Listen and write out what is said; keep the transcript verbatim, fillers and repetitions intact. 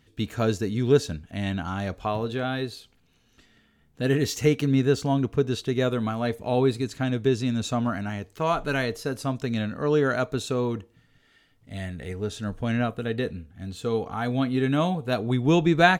because that you listen. And I apologize that it has taken me this long to put this together. My life always gets kind of busy in the summer, and I had thought that I had said something in an earlier episode, and a listener pointed out that I didn't. And so I want you to know that we will be back